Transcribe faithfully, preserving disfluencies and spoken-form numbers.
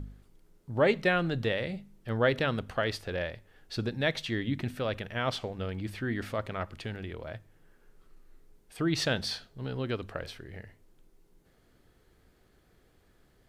Write down the day and write down the price today so that next year you can feel like an asshole knowing you threw your fucking opportunity away. Three cents. Let me look at the price for you here.